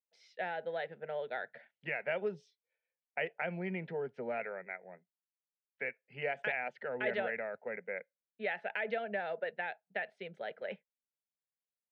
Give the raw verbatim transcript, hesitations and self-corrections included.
uh, The Life of an Oligarch. Yeah, that was. I, I'm leaning towards the latter on that one. That he has to I, ask, are we I on radar quite a bit? Yes, I don't know, but that that seems likely.